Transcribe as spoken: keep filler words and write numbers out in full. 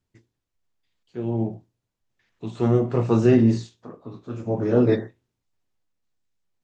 que eu costumo para fazer isso, pra- quando eu tô de bobeira, ler.